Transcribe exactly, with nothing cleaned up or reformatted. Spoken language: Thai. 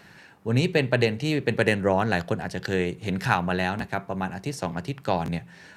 วันนี้เป็นประเด็นที่เป็นประเด็นร้อนหลายคนอาจจะเคยเห็นข่าวมาแล้วนะครับประมาณอาทิตย์สองอาทิตย์ก่อนเนี่ย